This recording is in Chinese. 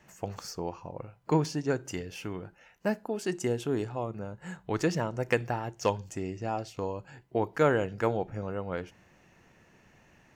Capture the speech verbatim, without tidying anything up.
封锁好了，故事就结束了。那故事结束以后呢，我就想再跟大家总结一下说，我个人跟我朋友认为